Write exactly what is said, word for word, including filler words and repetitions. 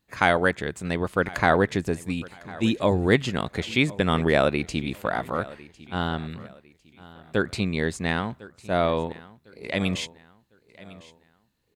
Kyle Richards, and they refer to Kyle Richards as the the original because she's been on reality T V forever, um, thirteen years now. So, I mean, she,